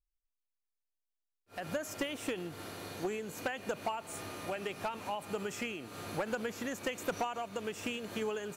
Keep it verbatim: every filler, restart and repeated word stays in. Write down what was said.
At this station, we inspect the parts when they come off the machine. When the machinist takes the part off the machine, he will inspect